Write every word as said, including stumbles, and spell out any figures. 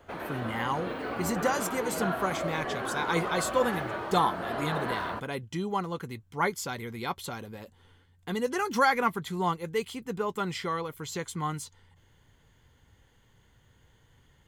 for now, because it does give us some fresh matchups. I, I still think it's dumb at the end of the day, but I do want to look at the bright side here, the upside of it. I mean, if they don't drag it on for too long, if they keep the belt on Charlotte for six months,